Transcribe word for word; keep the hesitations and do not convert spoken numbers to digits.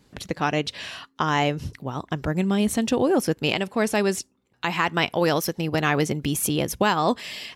to the cottage, I, well, I'm bringing my essential oils with me. And of course I was, I had my oils with me when I was in B C as well.